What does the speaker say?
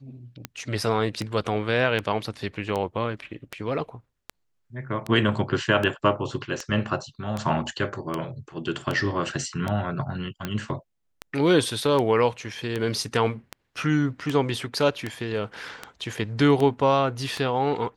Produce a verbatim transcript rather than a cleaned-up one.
Tu mets ça dans des petites boîtes en verre et par exemple, ça te fait plusieurs repas et puis, et puis voilà quoi. D'accord. Oui, donc on peut faire des repas pour toute la semaine pratiquement, enfin en tout cas pour, euh, pour deux, trois jours euh, facilement euh, en, une en une fois. Ouais, c'est ça. Ou alors tu fais, même si t'es en- plus, plus ambitieux que ça, tu fais, euh, tu fais deux repas différents,